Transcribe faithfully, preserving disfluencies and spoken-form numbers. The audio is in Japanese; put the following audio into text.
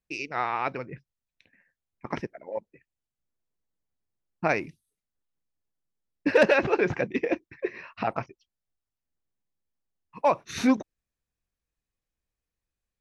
いいなーって感じで、博士だろうって。はい。そうですかね。博士。あ、すごい。